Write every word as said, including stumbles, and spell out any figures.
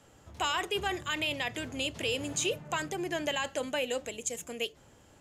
పార్థివన్ అనే నటుడిని ప్రేమించి పంతొమ్మిది వందల తొంభైలో పెళ్లి చేసుకుంది.